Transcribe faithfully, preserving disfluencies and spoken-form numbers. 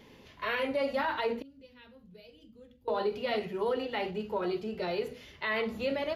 And uh, yeah, I think they have a very good quality. I really like the quality, guys. And ये मैंने